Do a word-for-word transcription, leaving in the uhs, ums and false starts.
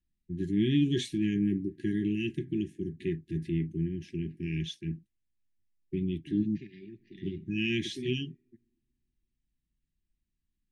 Lui dovresti dare una bucherellata con la forchetta, tipo, no? Sulle paste. Quindi tu Ok, ok. la pasta,